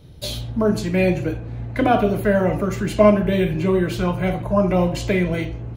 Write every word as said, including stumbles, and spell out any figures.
emergency management. Come out to the fair on First Responder Day and enjoy yourself. Have a corn dog, stay late.